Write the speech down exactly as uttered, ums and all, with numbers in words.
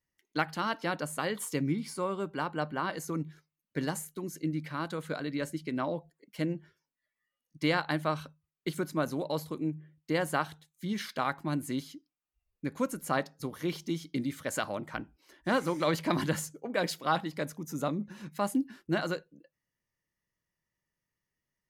Laktat, ja, das Salz der Milchsäure, bla bla bla, ist so ein Belastungsindikator für alle, die das nicht genau kennen, der einfach, ich würde es mal so ausdrücken, der sagt, wie stark man sich eine kurze Zeit so richtig in die Fresse hauen kann. Ja, so, glaube ich, kann man das umgangssprachlich ganz gut zusammenfassen. Ne, also